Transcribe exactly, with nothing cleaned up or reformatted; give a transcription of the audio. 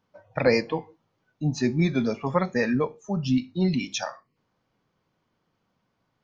Preto, inseguito da suo fratello, fuggì in Licia.